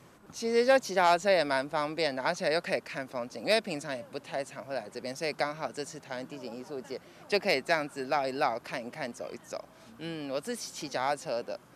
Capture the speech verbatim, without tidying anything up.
其实就骑脚踏车也蛮方便的，而且又可以看风景，因为平常也不太常会来这边，所以刚好这次台湾地景艺术节就可以这样子绕一绕、看一看、走一走。嗯，我是骑脚踏车的。